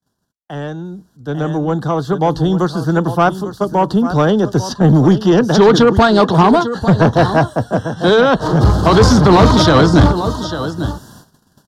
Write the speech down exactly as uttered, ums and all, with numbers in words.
And the number and one college football team versus the number five football, football team playing at the same weekend. That's Georgia are playing Oklahoma? Oh, this is the local show, isn't it? The local show, isn't it?